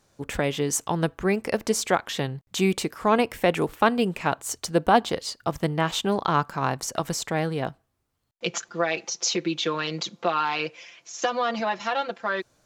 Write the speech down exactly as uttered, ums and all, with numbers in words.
treasures on the brink of destruction due to chronic federal funding cuts to the budget of the National Archives of Australia. It's great to be joined by someone who I've had on the program